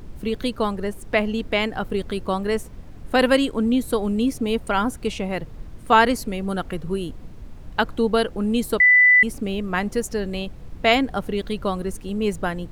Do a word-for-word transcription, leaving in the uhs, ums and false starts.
अफ्रीकी कांग्रेस पहली पैन अफ्रीकी कांग्रेस फरवरी उन्नीस सौ उन्नीस में फ्रांस के शहर फारिस में मुनक़िद हुई। अक्टूबर उन्नीस सौ पैंतालीस में मैनचेस्टर ने पैन अफ्रीकी कांग्रेस की मेज़बानी